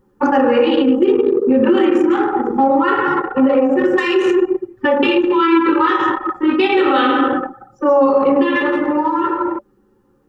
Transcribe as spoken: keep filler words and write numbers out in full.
are very easy. You do this one homework in the exercise thirteen point one, second one. So in that four